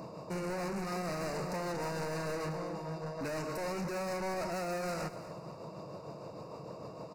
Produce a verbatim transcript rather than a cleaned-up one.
وما طغى لقد رأى